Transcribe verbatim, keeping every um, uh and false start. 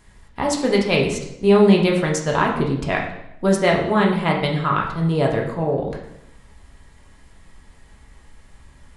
As for the taste, the only difference that I could detect was that one had been hot and the other cold.